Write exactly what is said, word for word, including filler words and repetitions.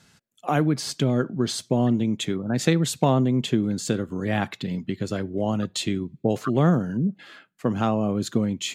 I would start responding to, and I say responding to instead of reacting, because I wanted to both learn from how I was going